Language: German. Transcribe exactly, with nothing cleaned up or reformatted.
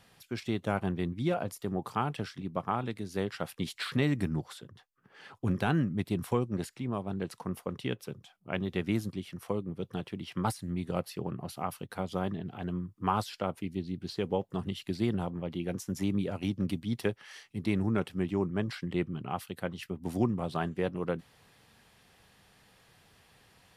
Es besteht darin, wenn wir als demokratisch-liberale Gesellschaft nicht schnell genug sind und dann mit den Folgen des Klimawandels konfrontiert sind. Eine der wesentlichen Folgen wird natürlich Massenmigration aus Afrika sein, in einem Maßstab, wie wir sie bisher überhaupt noch nicht gesehen haben, weil die ganzen semi-ariden Gebiete, in denen hunderte Millionen Menschen leben in Afrika, nicht mehr bewohnbar sein werden oder